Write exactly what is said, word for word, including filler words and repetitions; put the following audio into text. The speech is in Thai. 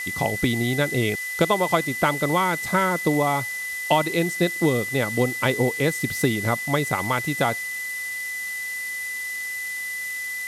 ของปีนี้นั่นเองก็ต้องมาคอยติดตามกันว่าถ้าตัว Audience Network เนี่ยบน ไอ โอ เอส สิบสี่นะครับไม่สามารถที่จะ